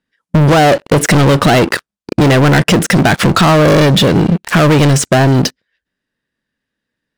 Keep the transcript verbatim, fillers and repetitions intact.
what it's going to look like, you know, when our kids come back from college, and how are we going to spend